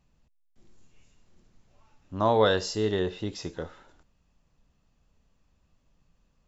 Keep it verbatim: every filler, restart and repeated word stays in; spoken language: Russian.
новая серия фиксиков